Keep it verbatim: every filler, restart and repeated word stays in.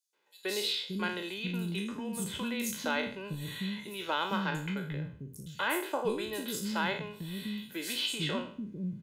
wenn ich meine Lieben, die Blumen zu Lebzeiten, in die warme Hand drücke. Einfach um ihnen zu zeigen, wie wichtig und